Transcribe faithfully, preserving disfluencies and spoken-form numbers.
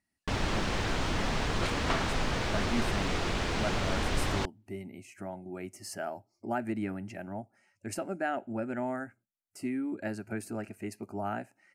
I do think webinars have still been a strong way to sell. Live video in general. There's something about webinar too, as opposed to like a Facebook Live,